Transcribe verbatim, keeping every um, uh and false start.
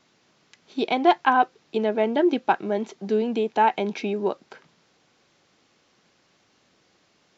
he ended up in a random department doing data entry work